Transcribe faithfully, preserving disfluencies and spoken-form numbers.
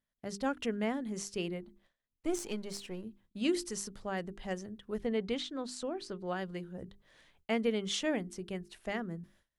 As Doctor Mann has stated, this industry used to supply the peasant with an additional source of livelihood and an insurance against famine.